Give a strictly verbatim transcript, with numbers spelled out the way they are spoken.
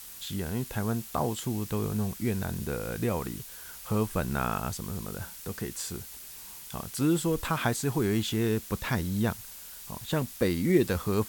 机啊，因为台湾到处都有那种越南的料理，河粉啊什么什么的都可以吃。好，只是说它还是会有一些不太一样。好，像北越的河